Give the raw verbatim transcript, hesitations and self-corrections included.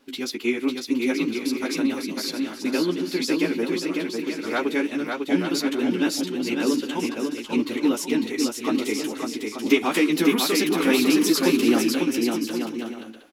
Dias verkeer, dias verkeer, in dias Pakistanias, sie bellen unter sich gerne, Raboter en omnibus at omnibus, sie bellen atomic, inter illas gentes, quantitator, de parte inter russos et ukrainensis quotidians,